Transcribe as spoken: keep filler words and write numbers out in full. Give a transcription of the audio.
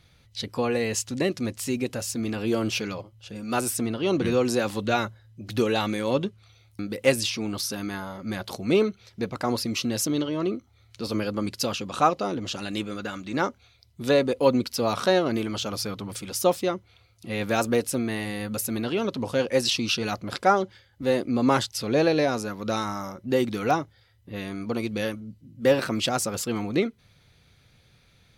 שכל סטודנט מציג את הסמינריון שלו. שמה זה סמינריון? בגדול זה עבודה גדולה מאוד, באיזשהו נושא מה, מהתחומים. בפק"מ עושים שני סמינריונים, זאת אומרת במקצוע שבחרת, למשל אני במדע המדינה, ובעוד מקצוע אחר, אני למשל עושה אותו בפילוסופיה, ואז בעצם בסמינריון אתה בוחר איזושהי שאלת מחקר, וממש צולל אליה, זו עבודה די גדולה, בוא נגיד בערך חמישה עשר עשרים עמודים,